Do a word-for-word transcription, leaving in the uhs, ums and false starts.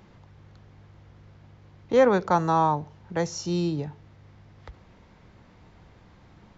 первый канал россия